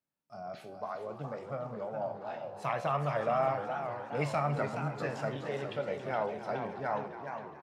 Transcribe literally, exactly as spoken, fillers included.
誒腐敗喎，都未香咗喎，曬衫都係啦，你衫就咁即係洗衣機拎出嚟之後，洗完之後